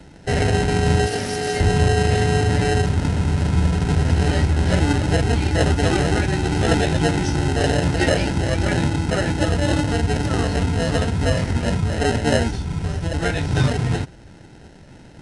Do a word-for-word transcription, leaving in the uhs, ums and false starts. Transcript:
Ready.